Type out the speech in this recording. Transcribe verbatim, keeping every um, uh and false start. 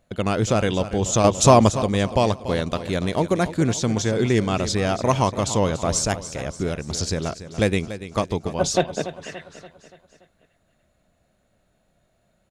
aikanaan Ysärin lopussa saamattomien palkkojen takia, niin onko näkynyt semmoisia ylimääräisiä rahakasoja tai säkkejä pyörimässä siellä Pledin katukuvassa?